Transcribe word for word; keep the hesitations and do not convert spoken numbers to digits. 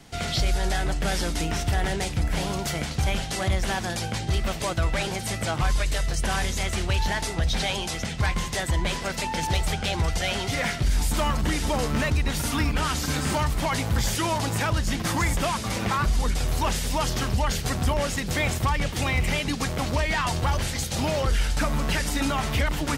Shaving down the puzzle piece, trying to make a clean pitch. Take what is lovely, leave before the rain hits. It's a heartbreak up for starters as you age, not too much changes. Practice doesn't make perfect, just makes the game more dangerous. Yeah, start repo, negative sleep. Barf party for sure, intelligent creep. Stuck, awkward, flush, flustered, rush for doors. Advanced fire plans, handy with the way out, routes explored. Cover catching up, careful with